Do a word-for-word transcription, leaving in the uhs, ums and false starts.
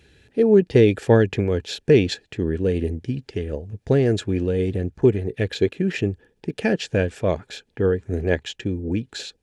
It would take far too much space to relate in detail the plans we laid and put in execution to catch that fox during the next two weeks.